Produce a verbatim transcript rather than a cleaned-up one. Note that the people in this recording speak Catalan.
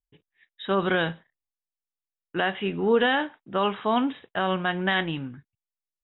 sobre la figura d'Alfons el Magnànim.